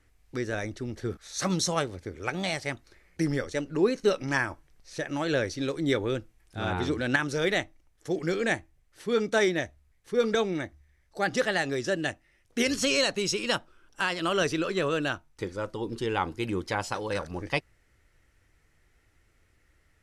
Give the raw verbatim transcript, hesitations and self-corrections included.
Bây giờ anh Trung thử săm soi và thử lắng nghe xem, tìm hiểu xem đối tượng nào sẽ nói lời xin lỗi nhiều hơn. À, à. Ví dụ là nam giới này, phụ nữ này, phương Tây này, phương Đông này, quan chức hay là người dân này, tiến sĩ là thi sĩ nào, ai sẽ nói lời xin lỗi nhiều hơn nào? Thực ra tôi cũng chưa làm cái điều tra xã hội học một cách